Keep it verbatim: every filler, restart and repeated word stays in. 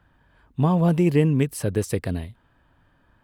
ᱢᱟᱳᱣᱟᱫᱤ ᱨᱮᱱ ᱢᱤᱫ ᱥᱚᱫᱚᱥᱥᱚ ᱠᱟᱱᱟᱭ ᱾